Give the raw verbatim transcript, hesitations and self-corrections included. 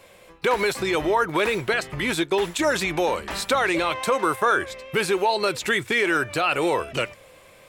Don't miss the award-winning Best Musical Jersey Boys, starting October first. Visit walnut street theater dot org. The